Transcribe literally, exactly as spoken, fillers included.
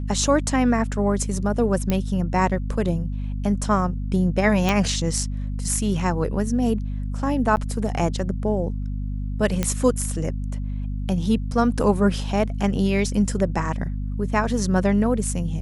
A short time afterwards, his mother was making a battered pudding, and Tom, being very anxious to see how it was made, climbed up to the edge of the bowl. But his foot slipped, and he plumped over head and ears into the batter, without his mother noticing him.